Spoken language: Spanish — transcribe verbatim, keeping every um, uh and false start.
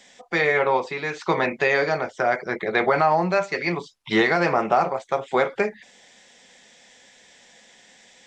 pero sí les comenté, oigan, o sea, de, que de buena onda, si alguien los llega a demandar, va a estar fuerte.